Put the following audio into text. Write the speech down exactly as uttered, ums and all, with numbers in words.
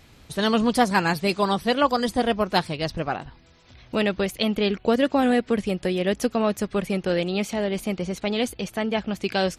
Pues tenemos muchas ganas de conocerlo con este reportaje que has preparado. Bueno, pues entre el cuatro coma nueve por ciento y el ocho coma ocho por ciento de niños y adolescentes españoles están diagnosticados